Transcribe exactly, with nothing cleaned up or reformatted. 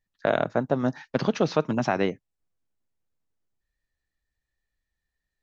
ف- فانت ما, ما تاخدش وصفات من ناس عاديه.